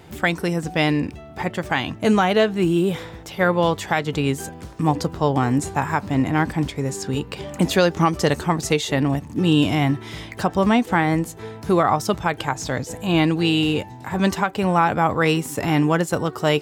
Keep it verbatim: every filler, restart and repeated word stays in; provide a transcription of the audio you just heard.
frankly has been petrifying. In light of the terrible tragedies, multiple ones that happened in our country this week, it's really prompted a conversation with me and a couple of my friends who are also podcasters. And we have been talking a lot about race and what does it look like